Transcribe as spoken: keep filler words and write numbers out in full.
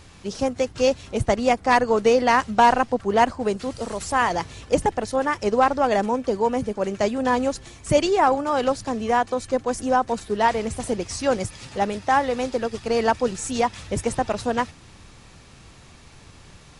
dirigente que estaría a cargo de la Barra Popular Juventud Rosada. Esta persona, Eduardo Agramonte Gómez, de cuarenta y un años, sería uno de los candidatos que pues iba a postular en estas elecciones. Lamentablemente lo que cree la policía es que esta persona